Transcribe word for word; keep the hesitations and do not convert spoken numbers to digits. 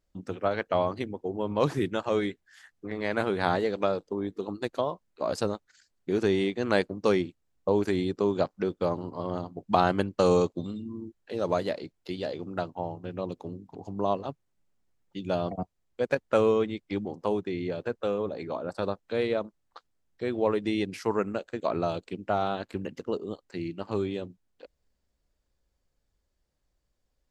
Thực ra cái trò khi mà cụ mới mới thì nó hơi nghe, nghe nó hơi hại, chứ là tôi tôi không thấy có gọi sao đó. Kiểu thì cái này cũng tùy. Tôi thì tôi gặp được ờ, ờ, một bài mentor cũng ấy, là bà dạy chỉ dạy cũng đàng hoàng nên đó là cũng cũng không lo lắm. Chỉ là cái tester như kiểu bọn tôi thì uh, tester lại gọi là sao ta, cái um, cái quality assurance đó, cái gọi là kiểm tra kiểm định chất lượng á, thì nó hơi um,